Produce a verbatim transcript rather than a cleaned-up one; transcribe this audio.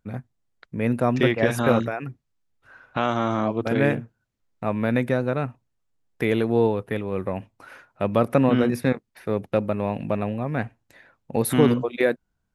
ना। मेन काम तो ठीक है, गैस पे हाँ। होता है ना। हाँ हाँ हाँ, अब वो तो मैंने ही है। अब मैंने क्या करा, तेल वो तेल बोल रहा हूँ, अब बर्तन होता है हम्म जिसमें टब बनवाऊँ बनाऊंगा मैं, उसको हम्म। धो लिया।